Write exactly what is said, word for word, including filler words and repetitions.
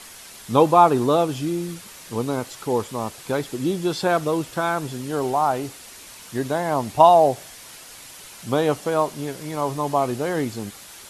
nobody loves you, when that's, of course, not the case, but you just have those times in your life, you're down. Paul may have felt, you know, you know, with nobody there, he's in